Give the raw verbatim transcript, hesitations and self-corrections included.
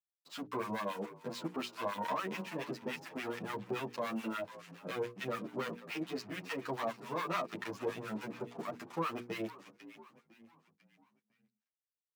super low and super slow. Our internet is basically right now built on, uh, uh, you know, where pages do take a while to load up because, the, you know, the, the, at the core of it, they